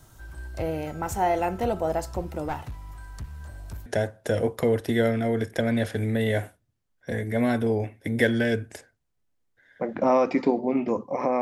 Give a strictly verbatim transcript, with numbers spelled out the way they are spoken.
Eh, más adelante lo podrás comprobar. بتاعت اوكا وأورتيجا من اول التمانية في المية. الجماعة دول الجلاد. اه تيتو وبندق اه